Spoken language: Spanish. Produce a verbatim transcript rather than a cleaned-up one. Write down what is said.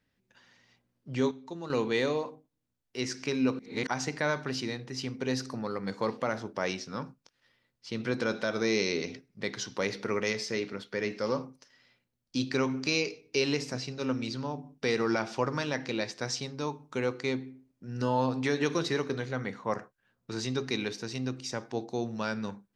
Yo como lo veo es que lo que hace cada presidente siempre es como lo mejor para su país, ¿no? Siempre tratar de, de que su país progrese y prospere y todo. Y creo que él está haciendo lo mismo, pero la forma en la que la está haciendo, creo que no, yo, yo considero que no es la mejor. O sea, siento que lo está haciendo quizá poco humano.